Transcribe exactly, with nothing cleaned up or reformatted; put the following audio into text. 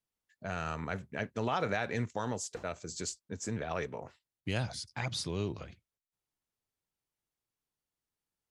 Um, I've, I've a lot of that informal stuff is just, it's invaluable. Yes, absolutely.